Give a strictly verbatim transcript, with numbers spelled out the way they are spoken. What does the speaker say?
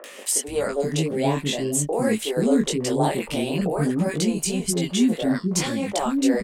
severe allergic reactions, or if you're allergic to lidocaine or the proteins used in Juvederm, tell your doctor